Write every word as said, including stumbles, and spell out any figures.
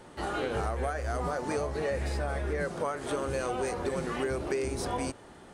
All right, all right. We over here at Sean Garrett Party Joint now with doing the real big speed.